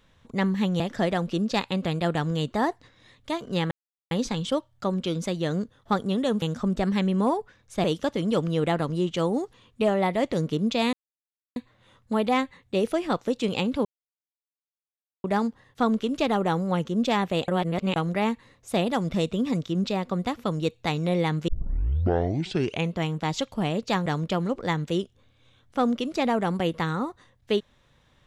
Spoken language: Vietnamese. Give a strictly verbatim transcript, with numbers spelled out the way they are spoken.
Năm hai nghìn khởi động kiểm tra an toàn lao động ngày Tết, các nhà máy sản xuất, công trường xây dựng hoặc những đơn vị không trăm hai mươi mốt sẽ có tuyển dụng nhiều lao động di trú đều là đối tượng kiểm tra. Ngoài ra, để phối hợp với chuyên án thu đông, phòng kiểm tra lao động ngoài kiểm tra về lao động ra sẽ đồng thời tiến hành kiểm tra công tác phòng dịch tại nơi làm việc, bảo sự an toàn và sức khỏe cho lao động trong lúc làm việc. Phòng kiểm tra lao động bày tỏ việc